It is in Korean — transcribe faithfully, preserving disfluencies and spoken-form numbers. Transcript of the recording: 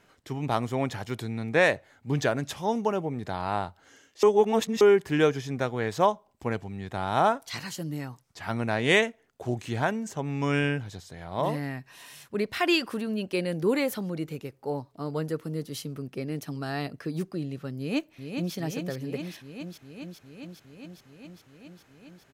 두 분 방송은 자주 듣는데 문자는 처음 보내봅니다. 신곡을 들려주신다고 해서 보내봅니다. 잘하셨네요. 장은아의 고귀한 선물 하셨어요. 네, 우리 팔이구육 님께는 노래 선물이 되겠고 어, 먼저 보내주신 분께는 정말 그 육구일이 번님 임신하셨다고 했는데